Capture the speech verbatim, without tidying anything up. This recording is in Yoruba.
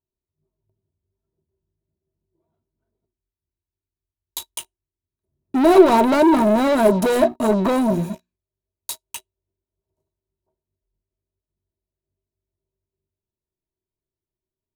Mẹ́wàá lọ́nà mẹ́wàá jẹ́ ọgọ́rùn-ún.